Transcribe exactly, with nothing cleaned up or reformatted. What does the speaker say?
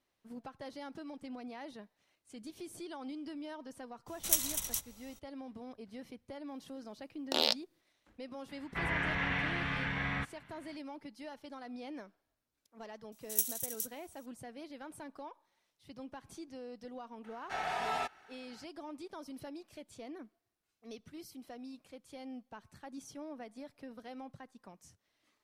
vous partager un peu mon témoignage. C'est difficile en une demi-heure de savoir quoi choisir parce que Dieu est tellement bon et Dieu fait tellement de choses dans chacune de nos vies. Mais bon, je vais vous présenter un peu certains éléments que Dieu a fait dans la mienne. Voilà, donc euh, je m'appelle Audrey, ça vous le savez, j'ai vingt-cinq ans. Je fais donc partie de, de Loire en Gloire. Et j'ai grandi dans une famille chrétienne, mais plus une famille chrétienne par tradition, on va dire, que vraiment pratiquante.